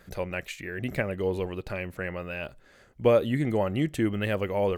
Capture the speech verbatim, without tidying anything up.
until next year. And he kind of goes over the time frame on that. But you can go on YouTube and they have like all their